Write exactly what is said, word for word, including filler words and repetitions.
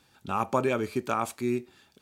nápady a vychytávky,